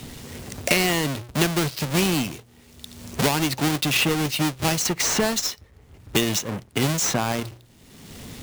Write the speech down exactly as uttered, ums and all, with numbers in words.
And number three, Ronnie's going to share with you why success is an inside